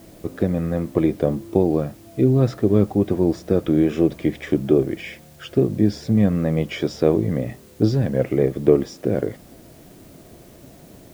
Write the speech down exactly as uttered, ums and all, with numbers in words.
по каменным плитам пола и ласково окутывал статуи жутких чудовищ, что бессменными часовыми замерли вдоль старых